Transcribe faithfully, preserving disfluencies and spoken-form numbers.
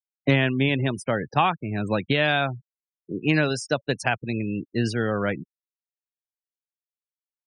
And me and him started talking. I was like, yeah, you know, the stuff that's happening in Israel right